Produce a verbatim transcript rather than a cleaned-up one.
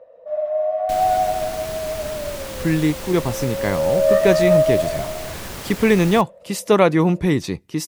키플리 꾸려봤으니까요. 끝까지 함께 해주세요. 키플리는요, 키스더라디오 홈페이지 키스